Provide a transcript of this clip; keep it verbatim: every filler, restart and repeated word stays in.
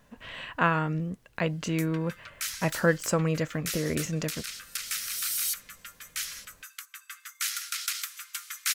Um, I do, I've heard so many different theories and different